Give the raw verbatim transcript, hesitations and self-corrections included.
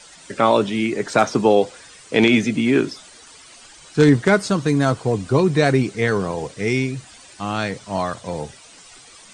technology accessible and easy to use. So you've got something now called GoDaddy Airo, A I R O.